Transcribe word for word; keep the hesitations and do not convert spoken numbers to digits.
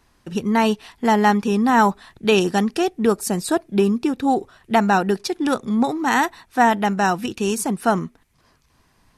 hiện nay là làm thế nào để gắn kết được sản xuất đến tiêu thụ, đảm bảo được chất lượng, mẫu mã và đảm bảo vị thế sản phẩm.